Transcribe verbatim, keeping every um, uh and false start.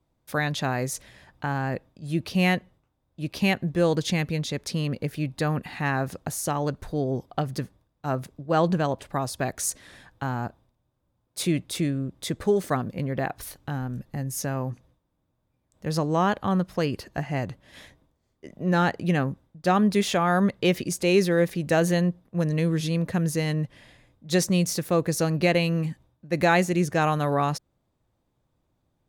franchise, uh, you can't you can't build a championship team if you don't have a solid pool of de- of well-developed prospects uh, to to to pull from in your depth. Um, and so there's a lot on the plate ahead. Not, you know, Dom Ducharme, if he stays or if he doesn't, when the new regime comes in, just needs to focus on getting the guys that he's got on the roster